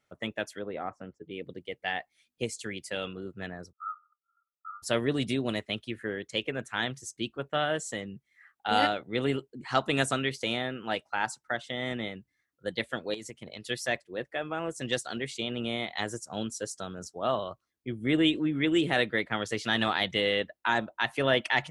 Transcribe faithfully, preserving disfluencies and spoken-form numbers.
I think that's really awesome to be able to get that history to a movement as well. So I really do want to thank you for taking the time to speak with us and uh, yeah. really helping us understand like class oppression and the different ways it can intersect with gun violence and just understanding it as its own system as well. We really, we really had a great conversation. I know I did. I I feel like I can